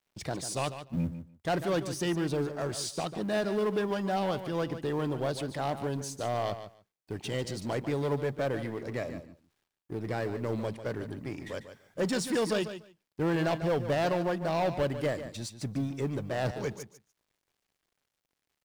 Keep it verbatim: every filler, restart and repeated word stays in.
It's kind of sucked. Mm-hmm. Kind of feel like the Sabres are, are stuck in that a little bit right now. I feel like if they were in the Western Conference, uh, their chances might be a little bit better. You would, again, you're the guy who would know much better than me. But it just feels like they're in an uphill battle right now. But again, just to be in the battle, it's,